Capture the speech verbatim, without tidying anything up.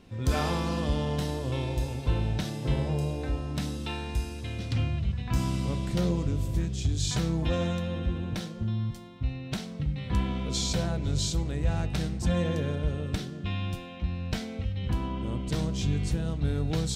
A coat that fits you so well, a sadness only I can tell. Now don't you tell me what's